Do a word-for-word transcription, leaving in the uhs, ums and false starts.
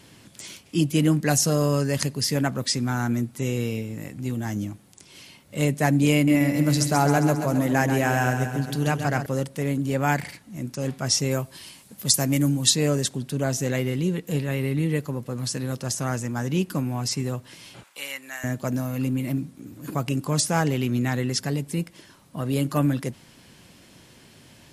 y tiene un plazo de ejecución aproximadamente de un año. Eh, también eh, hemos estado hablando con el área de cultura para poder tener, llevar en todo el paseo pues también un museo de esculturas del aire libre, el aire libre, como podemos tener en otras zonas de Madrid, como ha sido en, eh, cuando elimina, Joaquín Costa al eliminar el Escaléctric, o bien como el que